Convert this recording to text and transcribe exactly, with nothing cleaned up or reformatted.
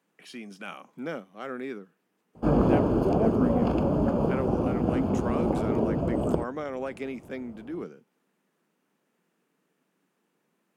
vaccines now. No, I don't either. Never, never again. I don't. I don't like drugs. I don't like big pharma. I don't like anything to do with it.